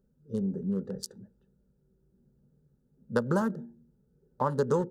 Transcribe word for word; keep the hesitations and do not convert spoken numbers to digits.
in the New Testament. The blood on the door